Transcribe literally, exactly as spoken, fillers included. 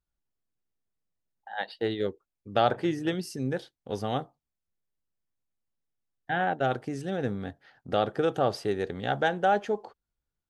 Ha, şey yok. Dark'ı izlemişsindir o zaman. Ha, Dark'ı izlemedin mi? Dark'ı da tavsiye ederim. Ya ben daha çok